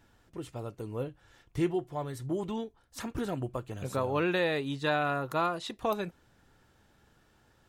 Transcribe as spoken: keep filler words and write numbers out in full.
퍼센트 받았던 걸 대보 포함해서 모두 삼 퍼센트 이상 못 받게 해놨어요. 그러니까 원래 이자가 십 퍼센트